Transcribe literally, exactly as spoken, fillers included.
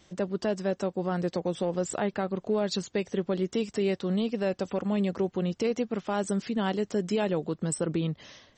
Deputetëve të Kuvendit të Kosovës. Ai ka kërkuar që spektri politik të jetë unik dhe të formojë një grup uniteti për fazën finale të dialogut me Serbinë.